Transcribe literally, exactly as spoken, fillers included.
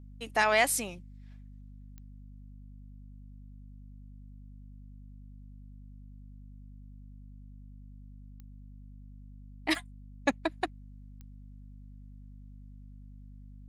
Então é assim.